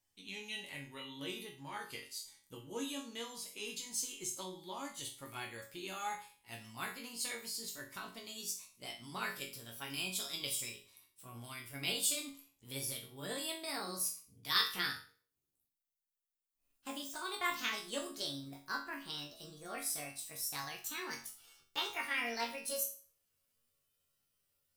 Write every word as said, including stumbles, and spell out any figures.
Union and related markets, the William Mills Agency is the largest provider of P R and marketing services for companies that market to the financial industry. For more information, visit william mills dot com. Have you thought about how you'll gain the upper hand in your search for stellar talent? Banker Hire leverages